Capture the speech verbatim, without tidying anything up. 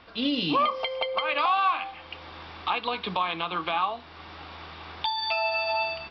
E. Right on! I'd like to buy another vowel.